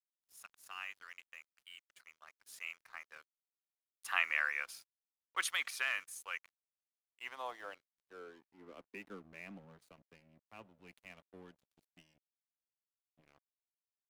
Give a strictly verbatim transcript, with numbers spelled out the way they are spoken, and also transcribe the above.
size or anything compete between like the same kind of time areas, which makes sense. Like, even though you're, an, you're you're a bigger mammal or something, you probably can't afford to just be, you know,